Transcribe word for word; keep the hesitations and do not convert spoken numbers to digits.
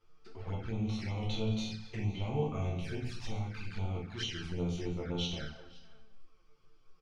Rückenwind lautet in Blau ein fünfzackiger, geschliffener silberner Stein.